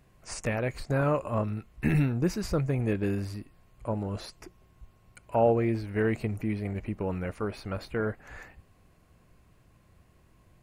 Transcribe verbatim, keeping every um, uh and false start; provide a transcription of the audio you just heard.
statics now. Um, this is something that is almost always very confusing to people in their first semester.